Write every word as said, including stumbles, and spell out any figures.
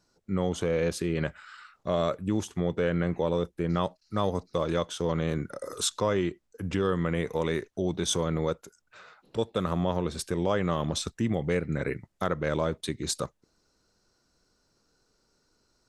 nousee esiin. Just muuten ennen kuin aloitettiin nau- nauhoittaa jaksoa, niin Sky Germany oli uutisoinut, että Tottenham mahdollisesti lainaamassa Timo Wernerin R B Leipzigistä.